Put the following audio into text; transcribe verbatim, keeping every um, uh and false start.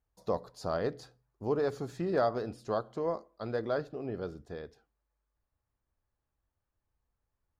Postdoc-Zeit wurde er für vier Jahre Instructor an der gleichen Universität.